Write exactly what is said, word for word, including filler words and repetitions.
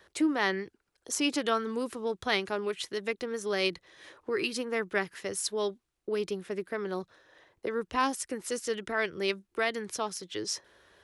Two men, seated on the movable plank on which the victim is laid, were eating their breakfasts while waiting for the criminal. The repast consisted apparently of bread and sausages.